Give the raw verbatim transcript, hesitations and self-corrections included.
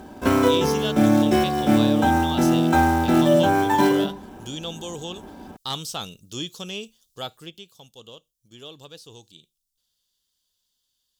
এই জিলাত দুখনকৈ অভয়াৰণ্য আছে। এখন হ'ল পুমুৰা, দুই নম্বৰ হ'ল আমচাং। দুইখনেই প্ৰাকৃতিক সম্পদত বিৰলভাৱে চহকী।